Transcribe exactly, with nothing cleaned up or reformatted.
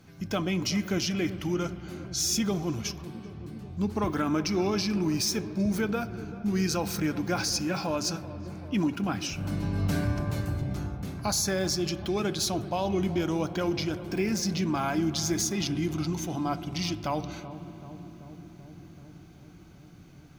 e também dicas de leitura. Sigam conosco. No programa de hoje, Luiz Sepúlveda, Luiz Alfredo Garcia Rosa e muito mais. A SESI Editora de São Paulo liberou até o dia treze de maio dezesseis livros no formato digital